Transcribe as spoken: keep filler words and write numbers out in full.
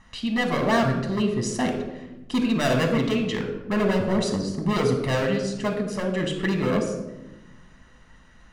He never allowed him to leave his sight, keeping him out of every danger, runaway horses, the wheels of carriages, drunken soldiers, pretty girls.